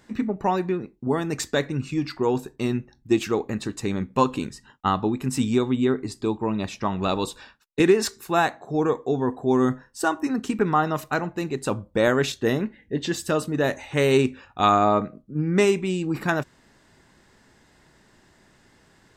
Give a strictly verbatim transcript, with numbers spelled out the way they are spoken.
People probably be, weren't expecting huge growth in digital entertainment bookings, uh, but we can see year over year is still growing at strong levels. It is flat quarter over quarter, something to keep in mind of. I don't think it's a bearish thing. It just tells me that, hey, uh, maybe we kind of